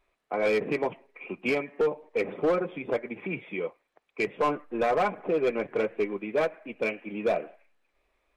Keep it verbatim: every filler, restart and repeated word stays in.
Agradecemos su tiempo, esfuerzo y sacrificio, que son la base de nuestra seguridad y tranquilidad.